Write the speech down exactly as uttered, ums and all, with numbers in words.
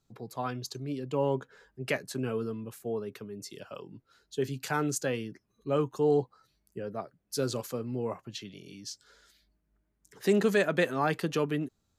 multiple times to meet a dog and get to know them before they come into your home. So if you can stay local, you know, that does offer more opportunities. Think of it a bit like a job in